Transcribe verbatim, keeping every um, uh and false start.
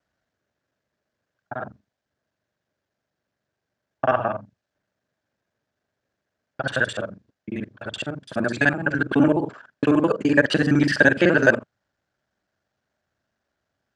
हाँ हाँ हाँ। अच्छा अच्छा। ये अच्छा समझ गया मैं, मतलब दोनों को दोनों को एक अच्छे से मिक्स करके मतलब